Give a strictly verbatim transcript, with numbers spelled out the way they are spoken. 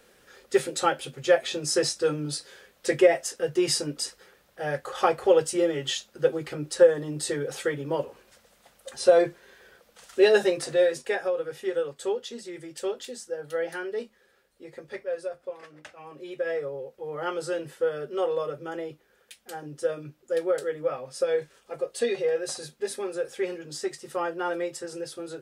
different types of projection systems to get a decent uh, high quality image that we can turn into a three D model. So the other thing to do is get hold of a few little torches, U V torches. They're very handy. You can pick those up on, on eBay or, or Amazon for not a lot of money, and um, they work really well. So I've got two here. This is this one's at three hundred sixty-five nanometers and this one's at